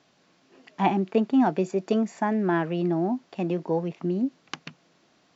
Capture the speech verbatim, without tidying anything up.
I am thinking of visiting San Marino can you go with me